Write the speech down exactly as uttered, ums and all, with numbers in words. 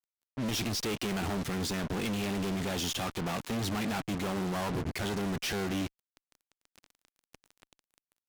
Michigan State game at home, for example, Indiana game you guys just talked about, things might not be going well, but because of their maturity,